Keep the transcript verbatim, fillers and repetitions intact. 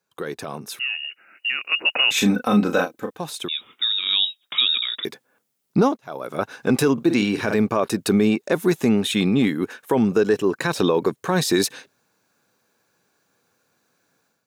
Great answer. Under that preposterous. Not, however, until Biddy had imparted to me everything she knew from the little catalogue of prices